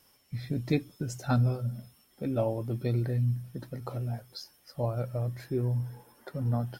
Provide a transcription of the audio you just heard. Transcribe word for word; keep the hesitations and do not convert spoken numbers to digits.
If you dig this tunnel below the building, it will collapse, so I urge you to not